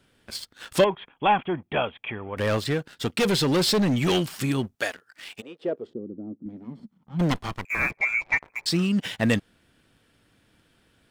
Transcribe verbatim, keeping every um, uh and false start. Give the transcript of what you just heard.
Folks, laughter does cure what ails you, so give us a listen and you'll feel better. In each episode of Alchemy, I'm the Papa scene, and then